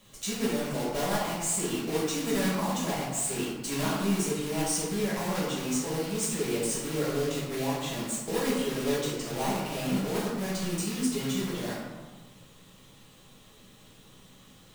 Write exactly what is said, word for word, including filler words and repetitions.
Juvederm Volbella X C or Juvederm Ultra X C. Do not use if you have severe allergies or a history of severe allergic reactions, or if you're allergic to lidocaine or the proteins used in Juvederm.